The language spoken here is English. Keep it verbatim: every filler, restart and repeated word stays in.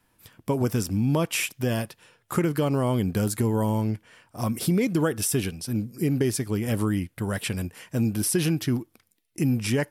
But with as much that could have gone wrong and does go wrong, um, he made the right decisions in, in basically every direction. And, and the decision to inject